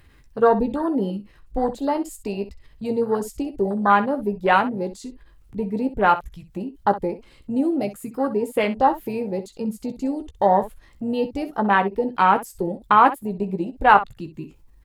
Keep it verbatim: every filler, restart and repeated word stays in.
Robideau ਨੇ Portland state university ਤੋਂ ਮਾਨਵ ਵਿਗਿਆਨ ਵਿੱਚ ਡਿਗਰੀ ਪ੍ਰਾਪਤ ਕੀਤੀ ਅਤੇ ਨਿਊ ਮੈਕਸੀਕੋ ਦੇ ਸੈਂਟਾ ਫੇ ਵਿੱਚ institute of native American arts ਤੋਂ ਆਰਟਸ ਦੀ ਡਿਗਰੀ ਪ੍ਰਾਪਤ ਕੀਤੀ।